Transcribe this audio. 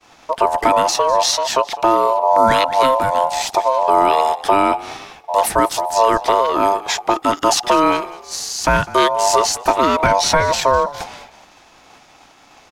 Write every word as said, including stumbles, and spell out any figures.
que vous connaissez aussi ceux qui parlent moins bien de l'industrie, euh, que des fois tu te dis, ok, euh, je sais pas, est-ce que ça existerait dans le sens où